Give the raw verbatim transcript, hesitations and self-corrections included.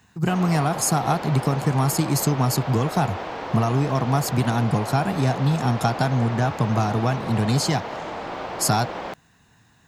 Gibran mengelak saat dikonfirmasi isu masuk Golkar melalui ormas binaan Golkar, yakni Angkatan Muda Pembaharuan Indonesia. Saat